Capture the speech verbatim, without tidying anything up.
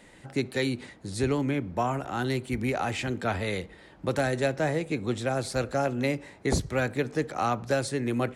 के कई जिलों में बाढ़ आने की भी आशंका है। बताया जाता है कि गुजरात सरकार ने इस प्राकृतिक आपदा से निमट